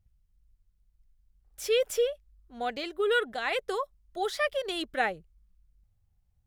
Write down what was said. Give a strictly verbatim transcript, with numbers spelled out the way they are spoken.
ছিঃ ছিঃ! মডেলগুলোর গায়ে তো পোশাকই নেই প্রায়!